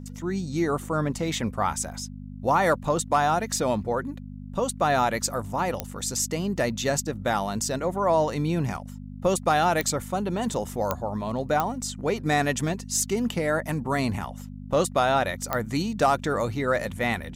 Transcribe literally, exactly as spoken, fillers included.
three-year fermentation process. Why are postbiotics so important? Postbiotics are vital for sustained digestive balance and overall immune health. Postbiotics are fundamental for hormonal balance, weight management, skin care, and brain health. Postbiotics are the Doctor Ohhira advantage